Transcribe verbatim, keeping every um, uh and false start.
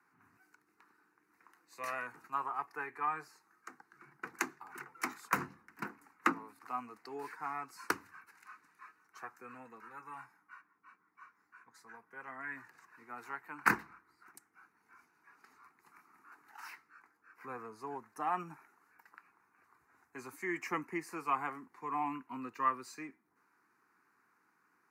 So another update, guys. I've done the door cards, chucked in all the leather. Looks a lot better, eh? You guys reckon? Leather's all done. There's a few trim pieces I haven't put on on the driver's seat.